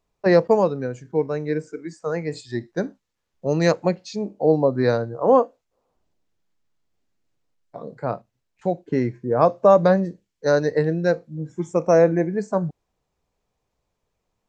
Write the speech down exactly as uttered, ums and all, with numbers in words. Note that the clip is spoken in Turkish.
Da yapamadım yani. Çünkü oradan geri Sırbistan'a geçecektim. Onu yapmak için olmadı yani. Ama kanka çok keyifli ya. Hatta ben yani elimde bu fırsatı ayarlayabilirsem